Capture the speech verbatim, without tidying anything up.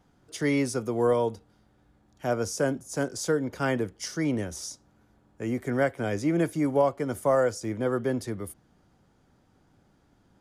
Trees of the world have a sen- sen- certain kind of treeness that you can recognize, even if you walk in the forest that you've never been to before.